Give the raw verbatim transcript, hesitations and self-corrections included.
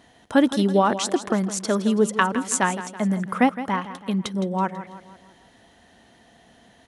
Puddocky watched the prince till he was out of sight and then crept back into the water.